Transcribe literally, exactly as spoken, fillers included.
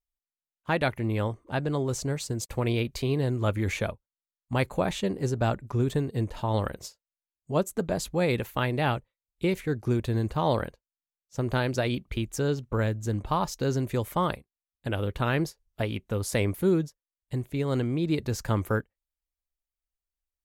Hi, Doctor Neal. I've been a listener since twenty eighteen and love your show. My question is about gluten intolerance. What's the best way to find out if you're gluten intolerant? Sometimes I eat pizzas, breads, and pastas and feel fine. And other times, I eat those same foods and feel an immediate discomfort.